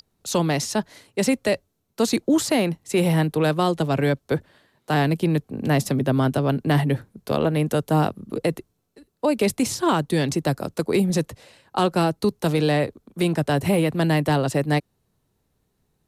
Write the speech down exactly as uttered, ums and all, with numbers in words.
somessa. Ja sitten tosi usein siihenhän tulee valtava ryöppy, tai ainakin nyt näissä, mitä mä oon tavan nähnyt tuolla, niin tota, että oikeasti saa työn sitä kautta, kun ihmiset alkaa tuttaville vinkata, että hei, että mä näin tällaisen, että näin.